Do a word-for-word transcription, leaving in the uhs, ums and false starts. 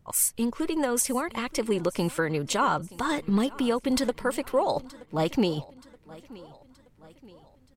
including those who aren't actively looking for a new job, but might be open to the perfect role, like me.